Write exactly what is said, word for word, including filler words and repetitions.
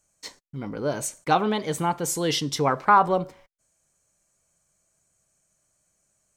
remember this, government is not the solution to our problem.